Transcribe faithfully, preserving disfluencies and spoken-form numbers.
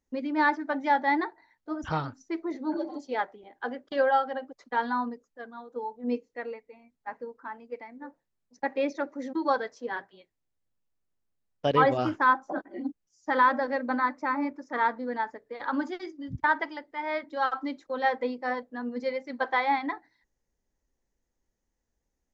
धीमी आँच में पक जाता है ना, तो उसकी हाँ। उससे खुशबू बहुत अच्छी आती है। अगर केवड़ा वगैरह कुछ डालना हो, मिक्स करना हो, तो वो भी मिक्स कर लेते हैं, ताकि वो खाने के टाइम ना उसका टेस्ट और खुशबू बहुत अच्छी आती है। अरे और इसके वाह। साथ साथ सलाद अगर बना चाहे तो सलाद भी बना सकते हैं। अब मुझे जहाँ तक लगता है, जो आपने छोला दही का मुझे रेसिपी बताया है ना,